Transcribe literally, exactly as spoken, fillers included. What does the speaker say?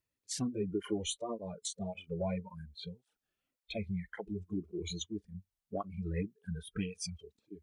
Sunday before Starlight started away by himself, taking a couple of good horses with him, one he led and a spare saddle too.